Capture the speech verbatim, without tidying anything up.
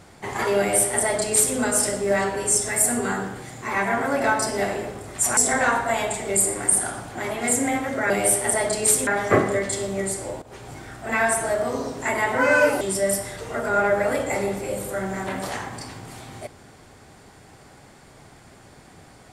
Anyways, as I do see most of you at least twice a month, I haven't really got to know you. So I'll start off by introducing myself. My name is Amanda Brown. Anyways, as I do see Brown, I'm thirteen years old. When I was little, I never really Jesus or God or really any faith for a matter of fact.